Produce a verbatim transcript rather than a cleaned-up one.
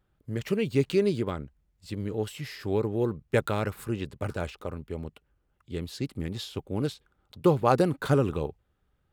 مےٚ چھنہٕ یقینٕی یوان ز مےٚ اوس یہ شور وول بیکار فرٛج برداشت کرن پیومت ییٚمہ سۭتۍ میٲنس سکونس دۄہ وادن خلل گوٚو۔